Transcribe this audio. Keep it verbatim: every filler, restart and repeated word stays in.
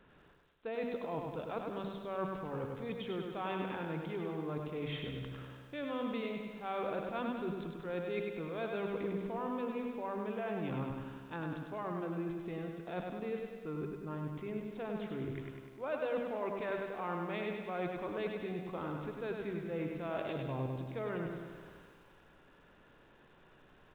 State of the atmosphere for a future time and a given location. Human beings have attempted to predict the weather informally for millennia, and formally since at least the nineteenth century. Weather forecasts are made by collecting quantitative data about the current